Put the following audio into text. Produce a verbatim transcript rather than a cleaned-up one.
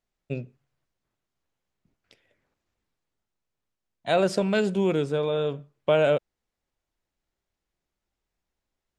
Sim. Elas são mais duras, ela para